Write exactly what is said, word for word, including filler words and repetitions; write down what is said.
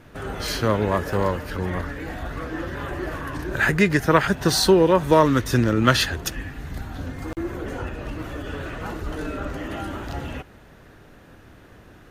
ما شاء الله تبارك الله. الحقيقة ترى حتى الصورة ظالمة المشهد.